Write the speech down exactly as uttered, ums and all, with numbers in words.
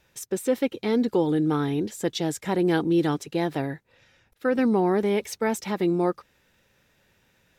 specific end goal in mind, such as cutting out meat altogether. Furthermore, they expressed having more